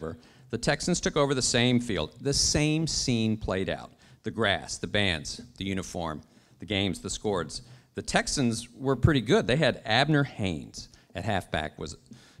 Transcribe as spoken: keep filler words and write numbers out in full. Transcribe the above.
The Texans took over the same field. The same scene played out. The grass, the bands, the uniform, the games, the scores. The Texans were pretty good. They had Abner Haynes at halfback, was